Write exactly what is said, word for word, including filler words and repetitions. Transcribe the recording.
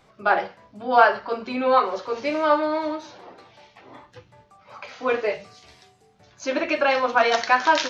Vale, buah, continuamos, continuamos. Oh, ¡qué fuerte! Siempre que traemos varias cajas